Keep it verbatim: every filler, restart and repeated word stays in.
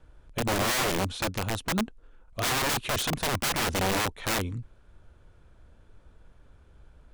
"Any wine?" said the husband. "I will make you something better than your cane."